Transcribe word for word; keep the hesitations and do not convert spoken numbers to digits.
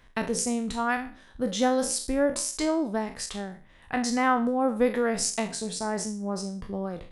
At the same time, the jealous spirit still vexed her, and now more vigorous exercising was employed.